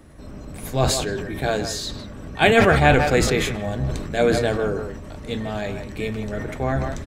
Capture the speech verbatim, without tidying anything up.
flustered because I never had a PlayStation one. That was never in my gaming repertoire.